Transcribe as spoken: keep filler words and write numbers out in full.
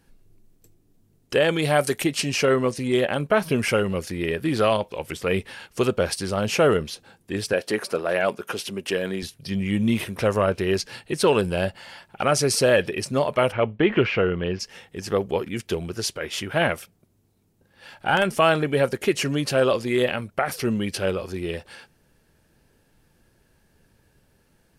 Then we have the Kitchen Showroom of the Year and Bathroom Showroom of the Year. These are, obviously, for the best design showrooms. The aesthetics, the layout, the customer journeys, the unique and clever ideas, it's all in there. And as I said, it's not about how big a showroom is, it's about what you've done with the space you have. And finally, we have the Kitchen Retailer of the Year and Bathroom Retailer of the Year.